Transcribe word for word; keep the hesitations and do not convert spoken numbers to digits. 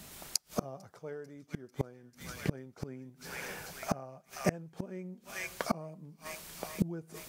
uh, a clarity to your playing, playing clean, uh, and playing um, with